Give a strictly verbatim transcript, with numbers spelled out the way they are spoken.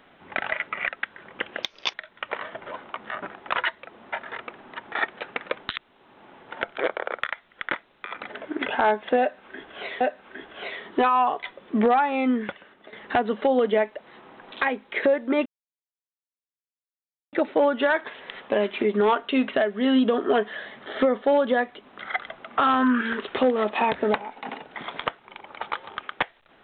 Packs it. Now, Brian has a full eject. I could make a full eject, but I choose not to because I really don't want for a full eject. Um, let's pull a pack of that.